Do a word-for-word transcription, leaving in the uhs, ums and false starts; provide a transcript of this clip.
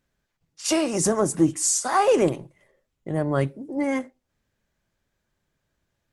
Jeez, that must be exciting. And I'm like, nah.